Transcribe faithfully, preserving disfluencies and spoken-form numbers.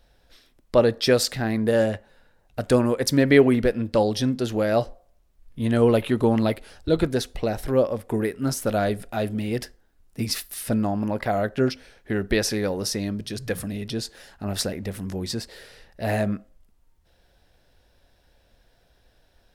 but it just kind of, I don't know, it's maybe a wee bit indulgent as well. You know, like you're going like, look at this plethora of greatness that I've I've made. These phenomenal characters who are basically all the same but just different ages and have slightly different voices. Um,